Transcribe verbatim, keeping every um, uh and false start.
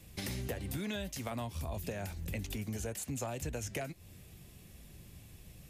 Ja, die Bühne, die war noch auf der entgegengesetzten Seite. Das Ganze